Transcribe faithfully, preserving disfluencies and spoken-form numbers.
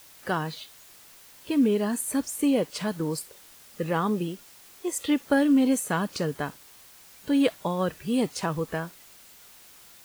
काश कि मेरा सबसे अच्छा दोस्त राम भी इस ट्रिप पर मेरे साथ चलता तो ये और भी अच्छा होता।